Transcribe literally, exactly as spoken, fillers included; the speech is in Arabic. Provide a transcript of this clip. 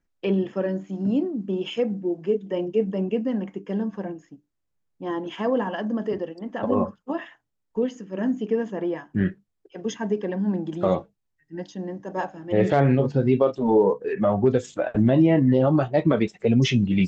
الفرنسيين بيحبوا جدا جدا جدا انك تتكلم فرنسي. يعني حاول على قد ما تقدر ان انت قبل ما اه. تروح كورس فرنسي كده سريع. ما مم. بيحبوش حد يكلمهم انجليزي، ما اه. تعتمدش ان انت بقى فاهمان هي فعلا النقطة دي برضو موجودة في ألمانيا، إن هم هناك ما بيتكلموش إنجليزي.